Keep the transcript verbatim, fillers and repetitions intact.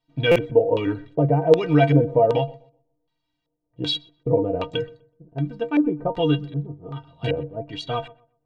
noticeable odor. Like, I, I wouldn't recommend Fireball. Just throwing that out there. And there might be a couple that I don't know, I like, yeah. like your stuff.